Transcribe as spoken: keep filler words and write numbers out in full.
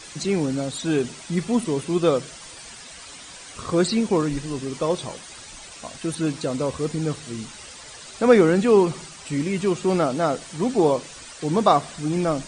经文呢是以弗所书的核心，或者以弗所书的高潮啊，就是讲到和平的福音。那么有人就举例就说呢，那如果我们把福音呢